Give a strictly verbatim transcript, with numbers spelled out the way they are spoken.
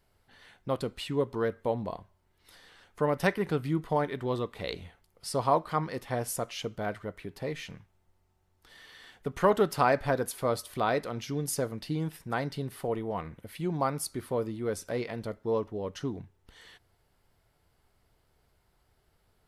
not a purebred bomber. From a technical viewpoint, it was okay. So how come it has such a bad reputation? The prototype had its first flight on June seventeenth, nineteen forty-one, a few months before the U S A entered World War Two.